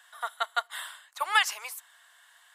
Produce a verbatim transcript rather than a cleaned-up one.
정말 재밌어.